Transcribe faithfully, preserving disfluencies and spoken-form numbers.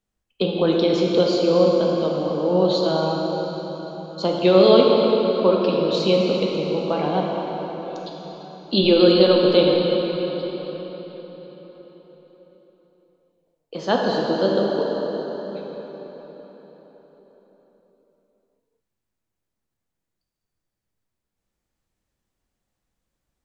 en cualquier situación, tanto amorosa. O sea, yo doy porque yo siento que tengo para dar y yo doy de lo que tengo. Exacto, si tú te tocó.